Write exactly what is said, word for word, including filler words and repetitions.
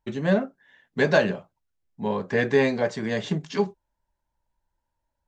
요즘에는 매달려. 뭐, 대대행 같이 그냥 힘 쭉